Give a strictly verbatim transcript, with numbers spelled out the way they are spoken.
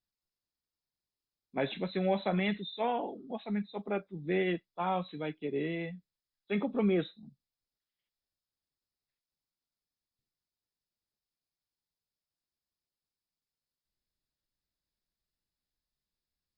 Mas, tipo assim, um orçamento só, um orçamento só pra tu ver tal, se vai querer. Sem compromisso.